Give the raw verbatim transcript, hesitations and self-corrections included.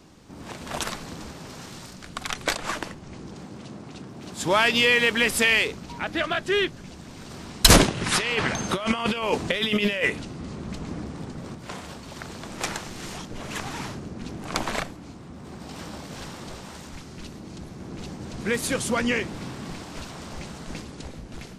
Soignez les blessés. Affirmatif. Cible, commando, éliminé. Blessure soignée.